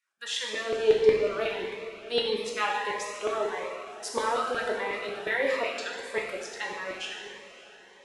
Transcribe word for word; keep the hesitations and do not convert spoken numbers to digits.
The Chevalier de Lorraine, leaning his back against the doorway, smiled like a man in the very height of the frankest admiration.